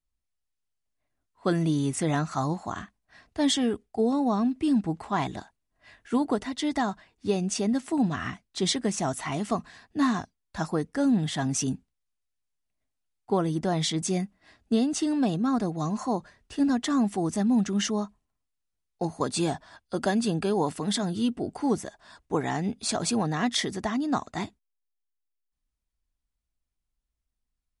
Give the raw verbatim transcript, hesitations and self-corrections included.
婚礼虽然豪华，但是国王并不快乐。如果他知道眼前的驸马只是个小裁缝，那他会更伤心。过了一段时间，年轻美貌的王后听到丈夫在梦中说：“哦，伙计，赶紧给我缝上衣补裤子，不然小心我拿尺子打你脑袋。”